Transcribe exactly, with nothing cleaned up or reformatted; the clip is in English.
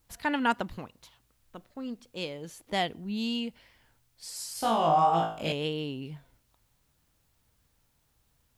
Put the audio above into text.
That's kind of not the point. The point is that we saw a